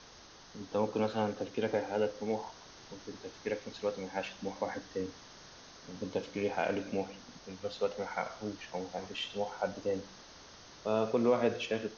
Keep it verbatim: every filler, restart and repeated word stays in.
أنت ممكن مثلا تفكيرك هيحقق طموح، ممكن تفكيرك في نفس الوقت ما يحققش طموح واحد تاني. ممكن تفكيري يحقق لي طموحي، ممكن في نفس الوقت ما يحققهوش أو ما يحققش طموح حد تاني. فكل واحد شايف